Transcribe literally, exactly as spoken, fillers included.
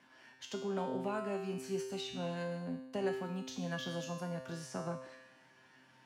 szczególną uwagę, więc jesteśmy telefonicznie, nasze zarządzania kryzysowe